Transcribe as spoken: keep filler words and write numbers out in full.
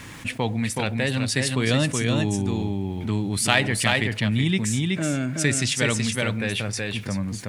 Tipo, alguma tipo, estratégia, alguma estratégia, não sei se foi, antes, se foi do, antes do, do, do o Cider tinha feito com o Nilix. Não sei se vocês tiveram alguma estratégia, estratégia,